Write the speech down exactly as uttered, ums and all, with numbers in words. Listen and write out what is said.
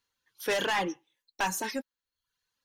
Ferrari, pasaje